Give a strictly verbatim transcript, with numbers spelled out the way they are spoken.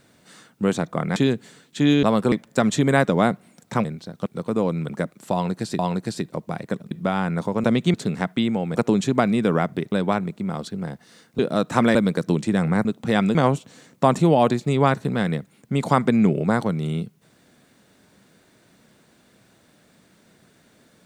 บริษัทก่อนนะชื่อชื่อเรามันก็จำชื่อไม่ได้แต่ว่าทำแล้วก็โดนเหมือนกับฟ้องลิขสิทธิ์ฟ้องลิขสิทธิ์เอาไปก็ปิดบ้านแล้วเขาก็แต่มิกกี้ถึงแฮปปี้โมเมนต์การ์ตูนชื่อ Bunny the Rabbit เลยวาดมิกกี้เมาส์ขึ้นมาหรือทำอะไรเป็นการ์ตูนที่ดังมากพยายามนึกเมาส์ตอนที่วอลต์ดิสนีย์วาดขึ้นมาเนี่ยมีความเป็นหนูมากกว่านี้